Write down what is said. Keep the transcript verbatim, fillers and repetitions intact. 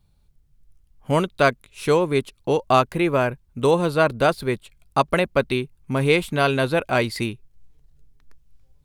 ਹੁਣ ਤੱਕ ਸ਼ੋਅ ਵਿੱਚ ਉਹ ਆਖਰੀ ਵਾਰ ਦੋ ਹਜ਼ਾਰ ਦਸ ਵਿੱਚ ਆਪਣੇ ਪਤੀ ਮਹੇਸ਼ ਨਾਲ ਨਜ਼ਰ ਆਈ ਸੀ।